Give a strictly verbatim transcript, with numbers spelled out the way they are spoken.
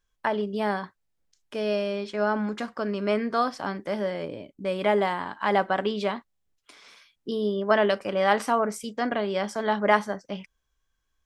alineada, que llevaba muchos condimentos antes de, de ir a la, a la parrilla. Y bueno, lo que le da el saborcito en realidad son las brasas. Es